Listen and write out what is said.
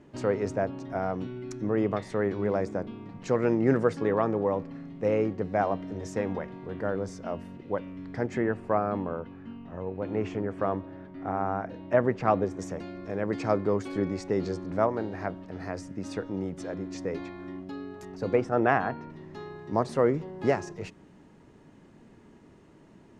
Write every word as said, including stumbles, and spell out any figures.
Story is that um, Maria Montessori realized that children universally around the world, they develop in the same way, regardless of what country you're from or, or what nation you're from. Uh, every child is the same, and every child goes through these stages of development and, have, and has these certain needs at each stage. So based on that, Montessori, yes,